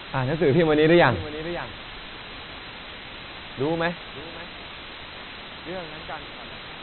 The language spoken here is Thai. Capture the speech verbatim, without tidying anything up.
อ่านหนังสือพิมพ์วันนี้หรือยังรู้ไหมเรื่องนั้นกัน